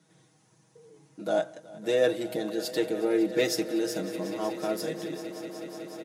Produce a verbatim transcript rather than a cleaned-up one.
That there he can just take a very basic lesson from how cards I do.